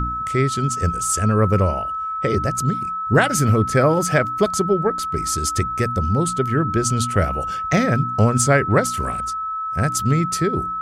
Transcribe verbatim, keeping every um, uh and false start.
Occasions in the center of it all. Hey, that's me. Radisson Hotels have flexible workspaces to get the most of your business travel and on-site restaurants. That's me too.